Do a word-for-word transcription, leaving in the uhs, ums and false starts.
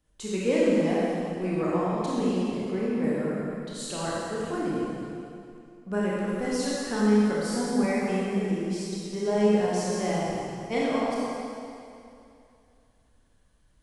To begin with, we were all to meet at Green River to start the twentieth. But a professor coming from somewhere in the east delayed us a day, and also